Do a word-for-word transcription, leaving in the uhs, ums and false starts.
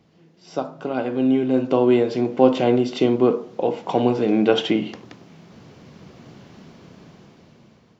Sakra Avenue Lentor Way and Singapore Chinese Chamber of Commerce and Industry